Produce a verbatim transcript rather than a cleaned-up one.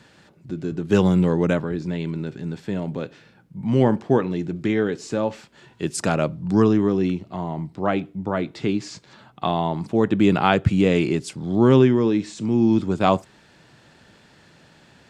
the, the the villain or whatever his name in the in the film, but more importantly, the beer itself, it's got a really really um, bright bright taste. Um, for it to be an I P A, it's really really smooth without